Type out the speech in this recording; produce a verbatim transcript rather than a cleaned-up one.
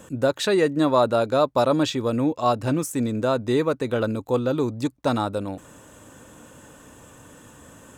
ದಕ್ಷಯಜ್ಞವಾದಾಗ ಪರಮಶಿವನು ಆ ಧನುಸ್ಸಿನಿಂದ ದೇವತೆಗಳನ್ನು ಕೊಲ್ಲಲು ದ್ಯುಕ್ತನಾದನು.